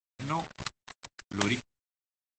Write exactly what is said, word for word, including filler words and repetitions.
no lo ricordo.